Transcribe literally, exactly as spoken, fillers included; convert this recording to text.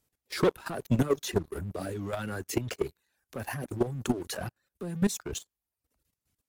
Schwab had no children by Rana Zinke, but had one daughter by a mistress.